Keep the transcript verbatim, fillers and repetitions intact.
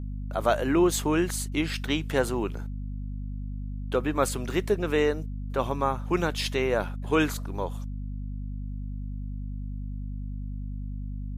Aber los Holz ist drei Personen. Da bin wir zum dritten gewesen, da haben wir hundert Steher Holz gemacht.